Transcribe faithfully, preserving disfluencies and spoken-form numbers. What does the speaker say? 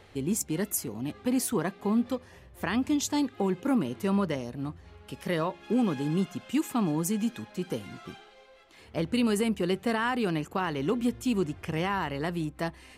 e l'ispirazione per il suo racconto Frankenstein o il Prometeo moderno, che creò uno dei miti più famosi di tutti i tempi. È il primo esempio letterario nel quale l'obiettivo di creare la vita